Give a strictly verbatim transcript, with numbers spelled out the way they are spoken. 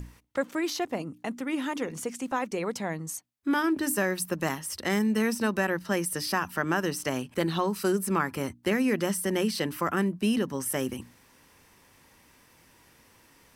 for free shipping and three sixty-five day returns. Mom deserves the best, and there's no better place to shop for Mother's Day than Whole Foods Market. They're your destination for unbeatable savings.